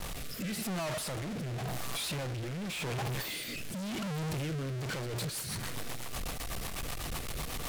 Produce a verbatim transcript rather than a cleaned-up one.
Истина абсолютная, всеобъемлющая и не требует доказательств.